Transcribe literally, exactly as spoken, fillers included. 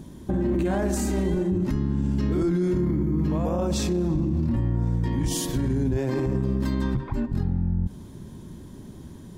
Gelsin ölüm başım üstüne.